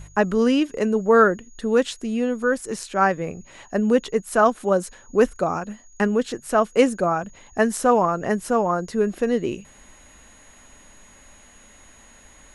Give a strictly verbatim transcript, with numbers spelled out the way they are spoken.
I believe in the Word to which the universe is striving, and which itself was with God, and which itself is God, and so on and so on to infinity.